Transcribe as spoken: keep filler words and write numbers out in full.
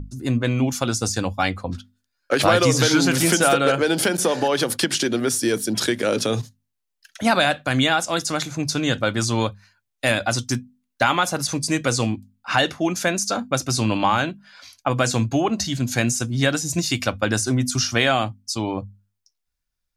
wenn ein Notfall ist, dass der noch reinkommt. Ich meine, diese wenn, ein Fenster, wenn ein Fenster bei euch auf Kipp steht, dann wisst ihr jetzt den Trick, Alter. Ja, aber er hat, bei mir hat es auch nicht zum Beispiel funktioniert, weil wir so, äh, also die, damals hat es funktioniert bei so einem halbhohen Fenster, was bei so einem normalen, aber bei so einem bodentiefen Fenster, wie hier, hat das jetzt nicht geklappt, weil das irgendwie zu schwer so